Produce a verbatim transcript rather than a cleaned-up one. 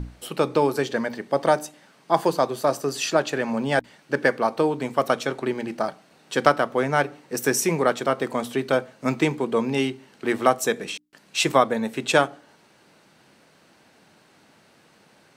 o sută douăzeci de metri pătrați, a fost adus astăzi și la ceremonia de pe platou din fața cercului militar. Cetatea Poenari este singura cetate construită în timpul domniei lui Vlad Țepeș și va beneficia